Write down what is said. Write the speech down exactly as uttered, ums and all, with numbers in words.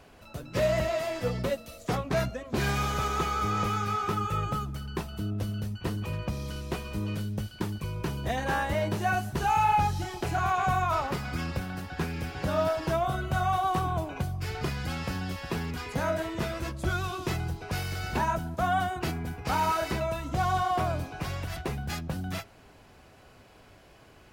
A little bit stronger than you. And I ain't just talking talk. No, no, no. Telling you the truth. Have fun while you're young.